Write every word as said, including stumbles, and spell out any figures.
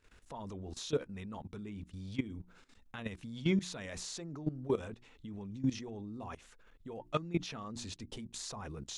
Father will certainly not believe you. And if you say a single word, you will lose your life. Your only chance is to keep silence.